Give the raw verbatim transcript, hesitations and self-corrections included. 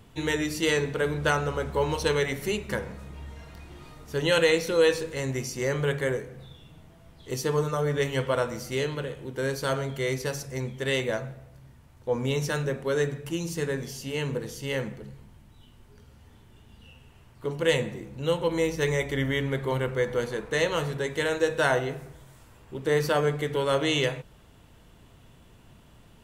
me diciendo, preguntándome cómo se verifican. Señores, eso es en diciembre, que ese bono navideño para diciembre. Ustedes saben que esas entregas comienzan después del quince de diciembre siempre. ¿Comprende? No comiencen a escribirme con respecto a ese tema. Si ustedes quieren detalles, ustedes saben que todavía